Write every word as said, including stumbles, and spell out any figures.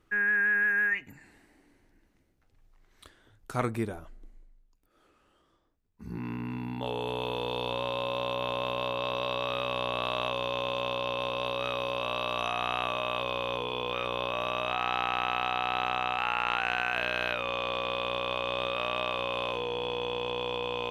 Kargira.